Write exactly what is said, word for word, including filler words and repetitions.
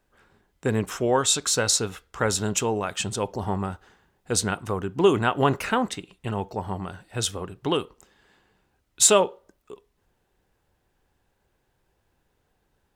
that in four successive presidential elections, Oklahoma has not voted blue. Not one county in Oklahoma has voted blue. So